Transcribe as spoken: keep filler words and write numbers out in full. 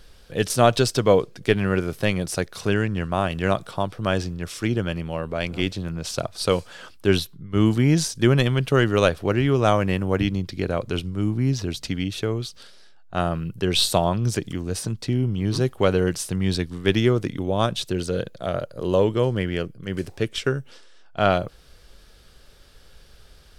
It's not just about getting rid of the thing. It's like clearing your mind. You're not compromising your freedom anymore by engaging in this stuff. So there's movies, doing an inventory of your life. What are you allowing in? What do you need to get out? There's movies, there's T V shows. Um, there's songs that you listen to, music, whether it's the music video that you watch, there's a, a logo, maybe, a, maybe the picture, uh,